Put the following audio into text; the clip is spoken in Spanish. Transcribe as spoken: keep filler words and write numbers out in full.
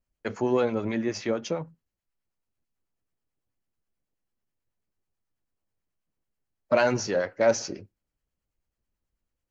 de fútbol en dos mil dieciocho. Francia, casi.